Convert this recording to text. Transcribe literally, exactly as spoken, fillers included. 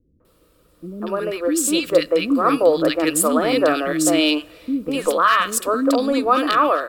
And when they received it, they grumbled against the landowner, saying, "These last worked only one hour,